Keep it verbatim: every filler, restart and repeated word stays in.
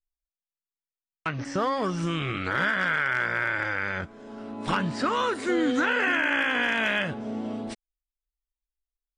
Franzosen, äh, Franzosen, äh.